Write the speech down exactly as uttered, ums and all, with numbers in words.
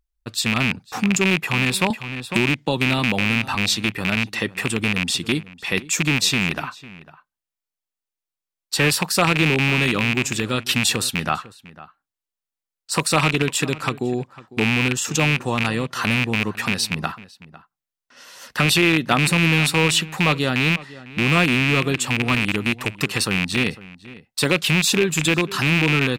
하지만 품종이 변해서 요리법이나 먹는 방식이 변한 대표적인 음식이 배추김치입니다. 제 석사학위 논문의 연구 주제가 김치였습니다. 석사학위를 취득하고 논문을 수정 보완하여 단행본으로 펴냈습니다. 당시 남성이면서 식품학이 아닌 문화인류학을 전공한 이력이 독특해서인지 제가 김치를 주제로 단행본을